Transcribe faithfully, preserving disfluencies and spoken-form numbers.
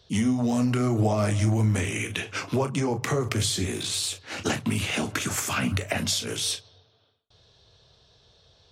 You wonder why you were made, what your purpose is. Let me help you find answers.